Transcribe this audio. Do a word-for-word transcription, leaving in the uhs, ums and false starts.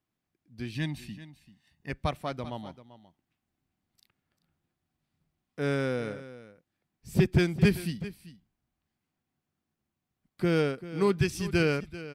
de jeunes filles et parfois de mamans. Euh, c'est un défi que nos décideurs